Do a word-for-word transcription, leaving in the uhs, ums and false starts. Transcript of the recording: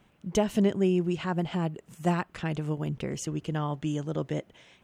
definitely we haven't had that kind of a winter, so we can all be a little bit